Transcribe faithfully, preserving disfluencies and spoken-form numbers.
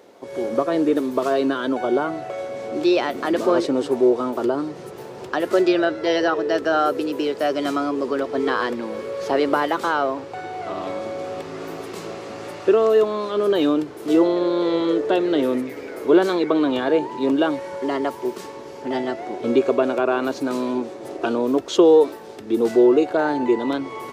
Baka hindi naman, baka inaano ka lang. Hindi, ano po. Baka sinusubukan ka lang. Ano po, hindi naman talaga ako talaga binibiro talaga ng mga magulo ko na ano. Sabi, bahala ka, oh. Uh, pero yung ano na yun, yung time na yun, wala nang ibang nangyari, yun lang. Wala na po, wala na po. Hindi ka ba nakaranas ng panunukso, binubuli ka, hindi naman?